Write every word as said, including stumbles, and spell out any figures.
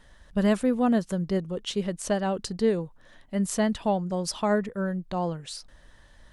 But every one of them did what she had set out to do, and sent home those hard-earned dollars.